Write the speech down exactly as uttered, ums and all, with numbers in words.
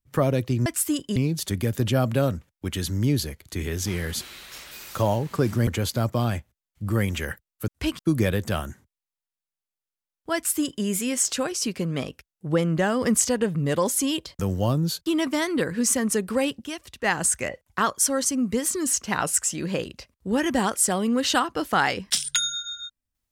Product he needs to get the job done, which is music to his ears. Call, click Grainger, just stop by. Grainger, for the people who get it done. What's the easiest choice you can make? Window instead of middle seat? The ones. In a vendor who sends a great gift basket. Outsourcing business tasks you hate. What about selling with Shopify?